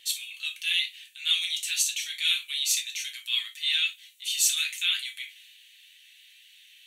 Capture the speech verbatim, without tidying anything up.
small update. And now when you test the trigger, when you see the trigger bar appear, if you select that, you'll be